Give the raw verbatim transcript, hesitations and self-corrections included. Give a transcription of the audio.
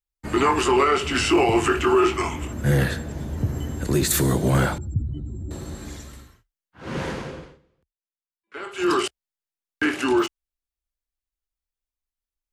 And that was the last you saw of Victor Reznov? Yes. At least for a while. After your safety or